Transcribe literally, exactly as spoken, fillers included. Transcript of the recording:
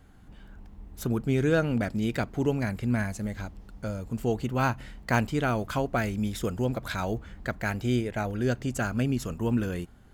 สมมติมีเรื่องแบบนี้กับผู้ร่วมงานขึ้นมาใช่ไหมครับเอ่อคุณโฟคิดว่าการที่เราเข้าไปมีส่วนร่วมกับเขากับการที่เราเลือกที่จะไม่มีส่วนร่วมเลย